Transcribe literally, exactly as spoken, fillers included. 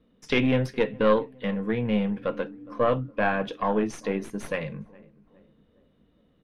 Stadiums get built and renamed, but the club badge always stays the same.